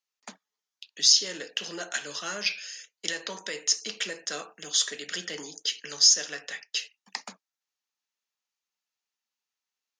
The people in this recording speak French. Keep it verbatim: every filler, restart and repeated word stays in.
Le ciel tourna à l'orage et la tempête éclata lorsque les Britanniques lancèrent l'attaque.